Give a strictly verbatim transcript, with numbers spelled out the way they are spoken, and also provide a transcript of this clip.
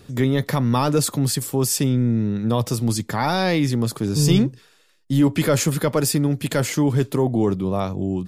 ganha camadas como se fossem notas musicais e umas coisas assim. Uhum. E o Pikachu fica parecendo um Pikachu retrô gordo lá, o